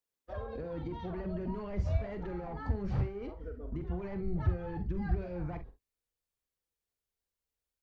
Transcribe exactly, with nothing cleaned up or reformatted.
euh, des problèmes de non-respect de leur congé, des problèmes de double vaccin.